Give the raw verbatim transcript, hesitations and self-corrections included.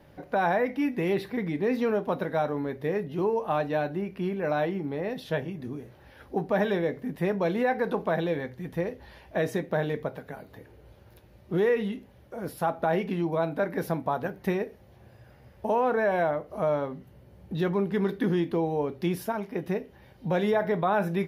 लगता है कि देश के गिने चुने पत्रकारों में थे जो आज़ादी की लड़ाई में शहीद हुए। वो पहले व्यक्ति थे, बलिया के तो पहले व्यक्ति थे, ऐसे पहले पत्रकार थे। वे साप्ताहिक युगांतर के संपादक थे और जब उनकी मृत्यु हुई तो वो तीस साल के थे। बलिया के बांसडीह